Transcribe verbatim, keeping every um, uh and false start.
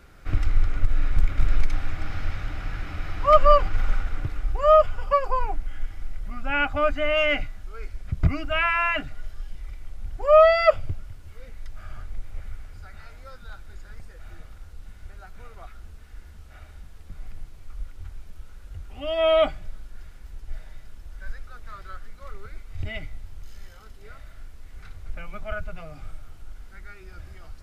Boudin, Roger. Oui. Boudin. Woo. Oui. Sacario de la especialista, tío. En la curva. Oh. ¿Estás encontrando tráfico, Luis? Sí. Sí, ¿no, tío? Pero muy correcto todo. Se ha caído, tío.